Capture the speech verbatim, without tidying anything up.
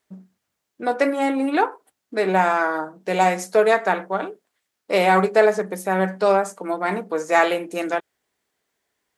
no tenía el hilo de la, de la historia tal cual. Eh, ahorita las empecé a ver todas como van y pues ya le entiendo